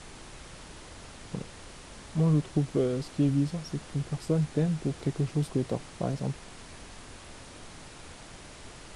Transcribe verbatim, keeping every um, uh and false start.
Moi, je trouve, euh, ce qui est bizarre, c'est qu'une personne t'aime pour quelque chose que t'as. Par exemple,